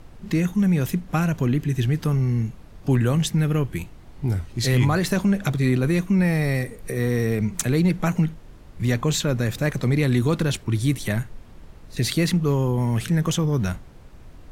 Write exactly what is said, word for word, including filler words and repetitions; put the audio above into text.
ότι έχουν μειωθεί πάρα πολύ οι πληθυσμοί των πουλιών στην Ευρώπη. Ναι, ε, μάλιστα έχουν, δηλαδή έχουν, ε, ε, λέει, υπάρχουν διακόσια σαράντα επτά εκατομμύρια λιγότερα σπουργίτια σε σχέση με το χίλια εννιακόσια ογδόντα.